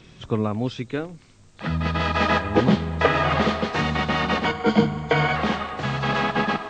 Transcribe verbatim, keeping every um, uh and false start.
con la música.